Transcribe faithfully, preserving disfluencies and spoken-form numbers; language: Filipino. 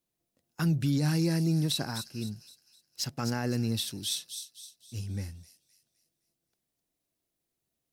ang biyaya ninyo sa akin. Sa pangalan ni Jesus. Amen.